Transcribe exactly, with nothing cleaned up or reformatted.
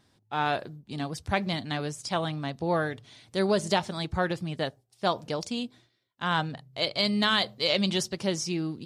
uh, you know, was pregnant and I was telling my board, there was definitely part of me that felt guilty. Um, and not, I mean, just because you,